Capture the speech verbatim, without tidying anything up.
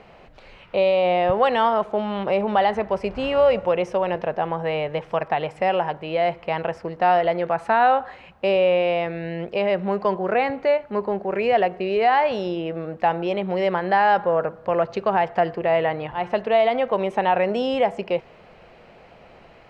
Eh, bueno, fue un, es un balance positivo y por eso bueno, tratamos de, de fortalecer las actividades que han resultado el año pasado. Eh, es muy concurrente, muy concurrida la actividad y también es muy demandada por, por los chicos a esta altura del año. A esta altura del año comienzan a rendir, así que